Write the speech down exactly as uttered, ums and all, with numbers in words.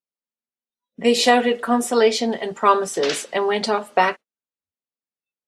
They shouted consolation and promises, and went off back.